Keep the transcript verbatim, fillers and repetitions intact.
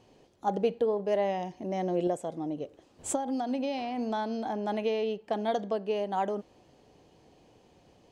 ಅದು ಬಿಟ್ಟು ಬೇರೆ ಇನ್ನೇನು ಇಲ್ಲ ಸರ್ ನನಗೆ. ಸರ್ ನನಗೆ ನನ್ನ ನನಗೆ ಈ ಕನ್ನಡದ ಬಗ್ಗೆ ನಾಡು